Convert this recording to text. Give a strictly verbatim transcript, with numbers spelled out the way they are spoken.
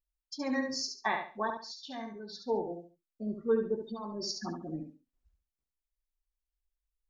Tenants at Wax Chandlers Hall include the Plumbers Company.